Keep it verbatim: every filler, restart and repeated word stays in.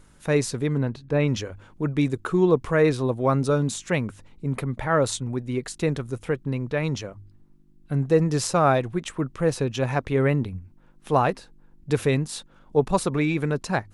face of imminent danger would be the cool appraisal of one's own strength in comparison with the extent of the threatening danger, and then decide which would presage a happier ending: flight, defense, or possibly even attack.